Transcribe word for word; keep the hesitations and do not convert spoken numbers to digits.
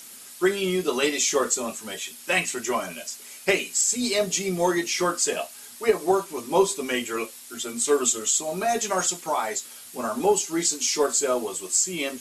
bringing you the latest short sale information. Thanks for joining us. Hey, C M G Mortgage Short Sale. We have worked with most of the major lenders and servicers, so imagine our surprise when our most recent short sale was with C M G.